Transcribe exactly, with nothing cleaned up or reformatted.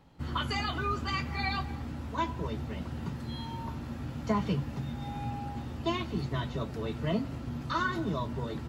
I said, oh, who's that girl? What boyfriend? Daffy. Daffy's not your boyfriend. I'm your boyfriend.